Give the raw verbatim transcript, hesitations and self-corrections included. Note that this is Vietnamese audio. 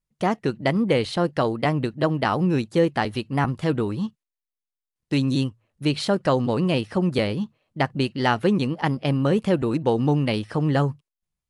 Cá cược đánh đề soi cầu đang được đông đảo người chơi tại Việt Nam theo đuổi. Tuy nhiên, việc soi cầu mỗi ngày không dễ, đặc biệt là với những anh em mới theo đuổi bộ môn này không lâu.